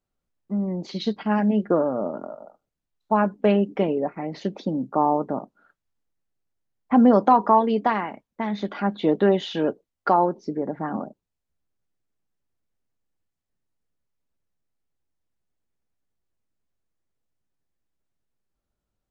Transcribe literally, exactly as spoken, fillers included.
嗯，其实他那个花呗给的还是挺高的，他没有到高利贷，但是他绝对是高级别的范围。